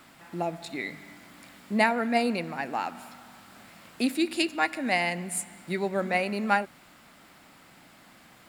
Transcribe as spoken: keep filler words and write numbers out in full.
loved you. Now remain in my love. If you keep my commands, you will remain in my love.